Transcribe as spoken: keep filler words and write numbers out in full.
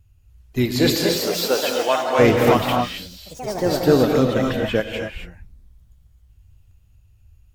The existence of such one-way functions is still an open conjecture.